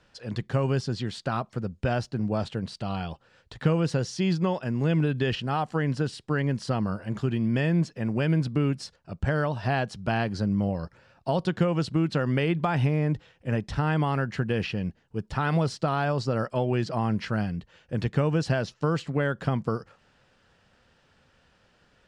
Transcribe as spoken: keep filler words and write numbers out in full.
and Tecovas is your stop for the best in Western style. Tecovas has seasonal and limited edition offerings this spring and summer, including men's and women's boots, apparel, hats, bags, and more. All Tecovas boots are made by hand in a time-honored tradition with timeless styles that are always on trend. And Tecovas has first wear comfort